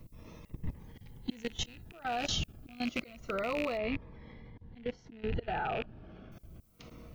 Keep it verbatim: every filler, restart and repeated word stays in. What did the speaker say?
Use a cheap brush, one that you're going to throw away, and just smooth it out.